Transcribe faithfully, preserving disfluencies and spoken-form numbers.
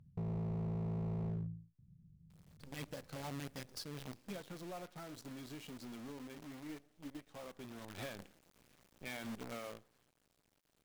to make that call, make that decision. Yeah, because a lot of times the musicians in the room, they, you, get, you get caught up in your own head. And uh,